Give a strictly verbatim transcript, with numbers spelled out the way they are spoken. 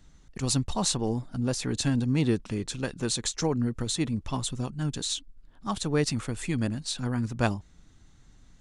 It was impossible, unless he returned immediately, to let this extraordinary proceeding pass without notice. After waiting for a few minutes, I rang the bell.